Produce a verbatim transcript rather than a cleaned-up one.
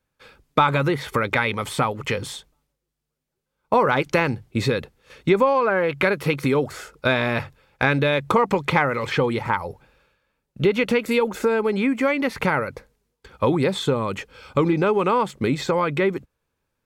Bag of this for a game of soldiers. All right, then, he said. You've all uh, got to take the oath, uh, and uh, Corporal Carrot will show you how. Did you take the oath uh, when you joined us, Carrot? Oh, yes, Sarge. Only no one asked me, so I gave it...